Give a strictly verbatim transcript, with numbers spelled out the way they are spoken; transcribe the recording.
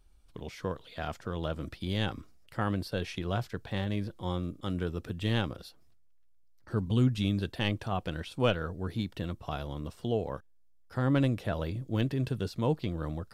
a little shortly after eleven p m Carmen says she left her panties on under the pajamas. Her blue jeans, a tank top, and her sweater were heaped in a pile on the floor. Carmen and Kelly went into the smoking room where